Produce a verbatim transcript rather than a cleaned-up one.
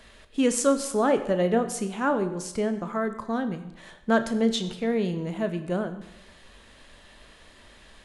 He is so slight that I don't see how he will stand the hard climbing, not to mention carrying the heavy gun.